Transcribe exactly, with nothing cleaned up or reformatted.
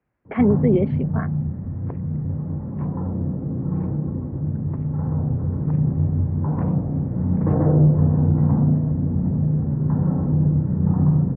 看你自己的喜欢。